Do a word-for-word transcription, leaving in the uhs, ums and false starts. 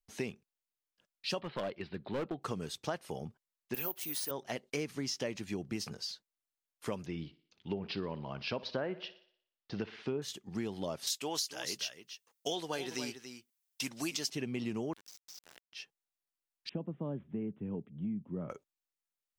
thing. Shopify is the global commerce platform that helps you sell at every stage of your business, from the launch your online shop stage to the first real-life store stage, stage all the way, all to, the, way to the did we just hit a million orders stage. Shopify's there to help you grow.